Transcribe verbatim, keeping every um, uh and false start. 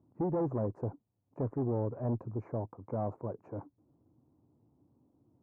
A few days later, Geoffrey Ward entered the shop of Giles Fletcher.